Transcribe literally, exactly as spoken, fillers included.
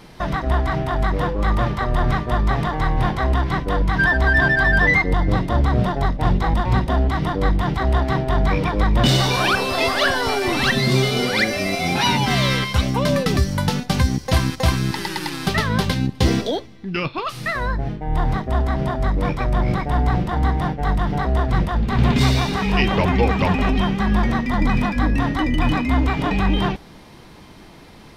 Hey, drop, go, drop.